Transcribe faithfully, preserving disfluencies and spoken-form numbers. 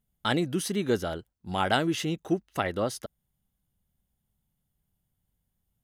आनी दुसरी गजाल, माडाविशीं खूब फायदो आसता.